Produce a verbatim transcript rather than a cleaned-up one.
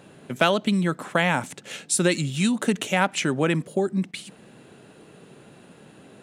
developing your craft so that you could capture what important people